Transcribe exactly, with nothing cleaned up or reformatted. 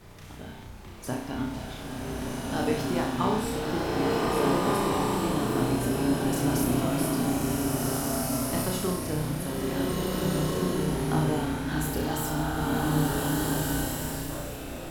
sagte Antar. Habe ich dir ausdrücklich gesagt, dass du die Finger von diesem Bündnis lassen sollst? Er verstummte und sah sie an. Aber hast du das wahr?